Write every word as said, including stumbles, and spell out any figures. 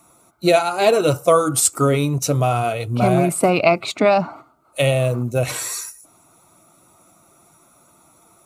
Yeah, I added a third screen to my Mac. Can we say extra? And uh,